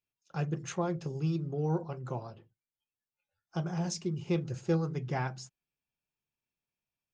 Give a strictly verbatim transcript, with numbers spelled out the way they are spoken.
I've been trying to lean more on God. I'm asking Him to fill in the gaps